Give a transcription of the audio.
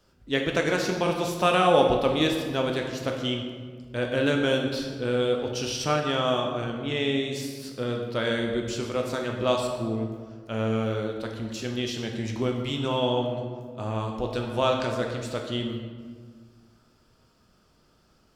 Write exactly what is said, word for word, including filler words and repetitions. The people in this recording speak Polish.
Jakby ta gra się bardzo starała, bo tam jest nawet jakiś taki element e, oczyszczania e, miejsc, e, tak jakby przywracania blasku e, takim ciemniejszym jakimś głębinom, a potem walka z jakimś takim